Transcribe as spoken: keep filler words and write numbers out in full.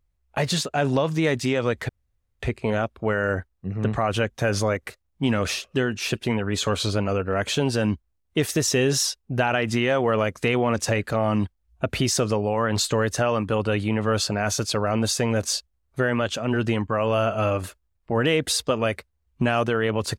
I just, I love the idea of like picking up where mm-hmm. the project has like, you know, sh- they're shifting the resources in other directions. And if this is that idea where like they want to take on a piece of the lore and storytell and build a universe and assets around this thing that's very much under the umbrella of Bored Apes, but like now they're able to